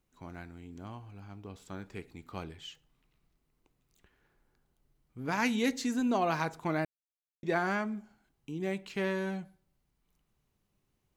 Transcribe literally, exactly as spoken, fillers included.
کنن و اینا، حالا هم داستان تکنیکالش. و یه چیز ناراحت کننده دیدم اینه که